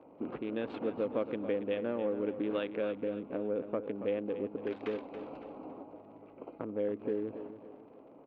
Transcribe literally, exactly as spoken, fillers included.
penis with a fucking bandana, or would it be like a, band, a fucking bandit with a big dick? I'm very curious.